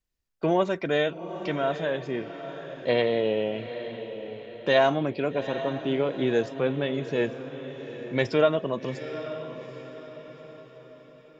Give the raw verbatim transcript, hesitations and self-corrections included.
¿Cómo vas a creer que me vas a decir, eh, te amo, me quiero casar contigo, y después me dices, me estoy dando con otros?